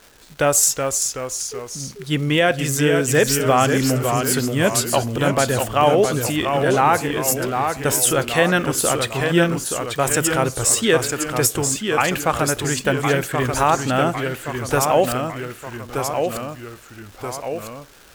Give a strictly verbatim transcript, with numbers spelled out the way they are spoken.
dass, dass, dass, dass je mehr diese je mehr Selbstwahrnehmung diese funktioniert, funktioniert, auch dann bei der Frau, und sie in der Lage ist, das zu erkennen und zu artikulieren, was jetzt gerade passiert, desto einfacher natürlich dann wieder für den Partner das auf, das auf, das auf